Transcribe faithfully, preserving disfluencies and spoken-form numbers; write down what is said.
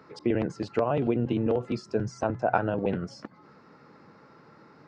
Experiences dry, windy northeastern Santa Ana winds.